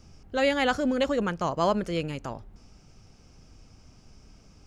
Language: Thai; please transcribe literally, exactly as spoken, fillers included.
เรายังไงแล้วคือมึงได้คุยกับมันต่อป่ะว่ามันจะยังไงต่อ